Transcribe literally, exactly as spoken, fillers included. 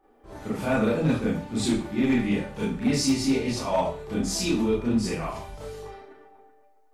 Vir verdere inligting besoek w w w punt b c c s h punt co punt za.